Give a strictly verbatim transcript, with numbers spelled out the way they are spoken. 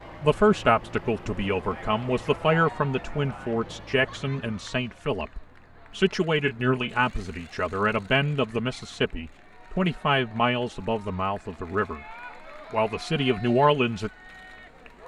The first obstacle to be overcome was the fire from the twin forts Jackson and Saint Philip. Situated nearly opposite each other at a bend of the Mississippi, twenty-five miles above the mouth of the river. While the city of New Orleans